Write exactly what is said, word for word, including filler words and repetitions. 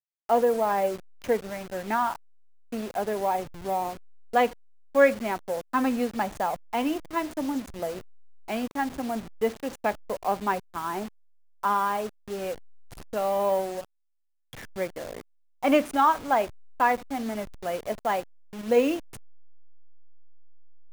otherwise triggering or not be otherwise wrong. Like, for example, I'm going to use myself. Anytime someone's late, anytime someone's disrespectful of my time, I get so triggered. And it's not like five, ten minutes late. It's like late